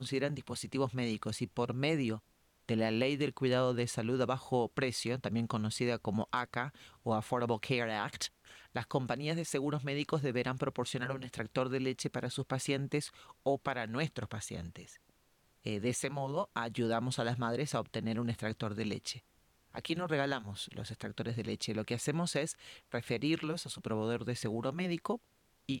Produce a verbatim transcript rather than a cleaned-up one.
consideran dispositivos médicos y por medio de la Ley del Cuidado de Salud a Bajo Precio, también conocida como A C A o Affordable Care Act, las compañías de seguros médicos deberán proporcionar un extractor de leche para sus pacientes o para nuestros pacientes. Eh, de ese modo, ayudamos a las madres a obtener un extractor de leche. Aquí no regalamos los extractores de leche, lo que hacemos es referirlos a su proveedor de seguro médico y